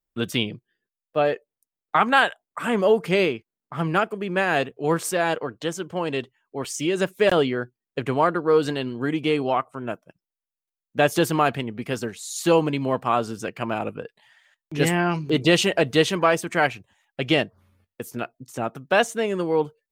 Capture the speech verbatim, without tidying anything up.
the team. But I'm not, I'm okay. I'm not going to be mad or sad or disappointed or see as a failure if DeMar DeRozan and Rudy Gay walk for nothing. That's just in my opinion, because there's so many more positives that come out of it. Just yeah. addition, addition by subtraction. Again, it's not, it's not the best thing in the world,